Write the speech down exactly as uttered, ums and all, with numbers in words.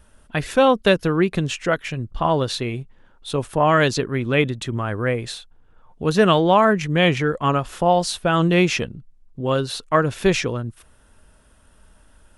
I felt that the Reconstruction policy, so far as it related to my race, was in a large measure on a false foundation, was artificial and